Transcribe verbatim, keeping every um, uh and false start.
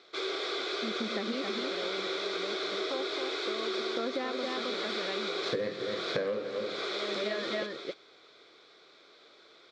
Todos ya por casa. Sí, seguro.